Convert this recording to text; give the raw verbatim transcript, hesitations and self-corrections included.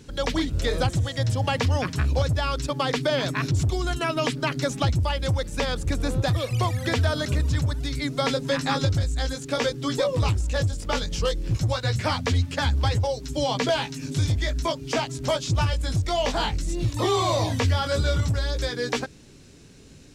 the weekends, I swing it to my crew or down to my fam. Schooling all those knockers like final exams, cause it's that funkadelic kitchen with the irrelevant elements, and it's coming through your blocks. Can't you smell it, trick? What a copycat might hold format. So you get funk tracks, punchlines, and skull hacks. Ooh, got a little red and it's